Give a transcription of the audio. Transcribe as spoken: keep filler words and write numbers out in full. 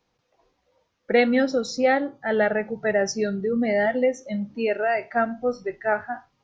Premio Social a la recuperación de humedales en Tierra de Campos de Caja